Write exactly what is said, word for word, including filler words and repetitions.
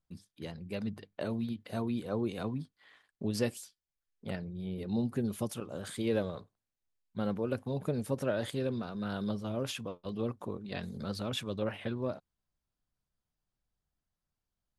يعني جامد قوي قوي قوي قوي وذكي. يعني ممكن الفترة الأخيرة ما, ما أنا بقول لك ممكن الفترة الأخيرة ما ما, ما ظهرش بأدوار كو يعني ما ظهرش بأدوار حلوة.